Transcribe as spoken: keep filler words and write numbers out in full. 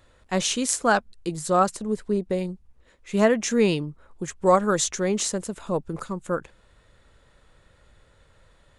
As she slept, exhausted with weeping, she had a dream which brought her a strange sense of hope and comfort.